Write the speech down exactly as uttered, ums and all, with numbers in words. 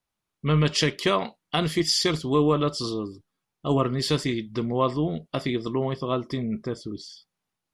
Ma mačči akka, anef i tessirt n wawal ad tẓeḍ, awer-nni-s ad t-yeddem waḍu, ad t-yeḍlu i tɣaltin n tatut.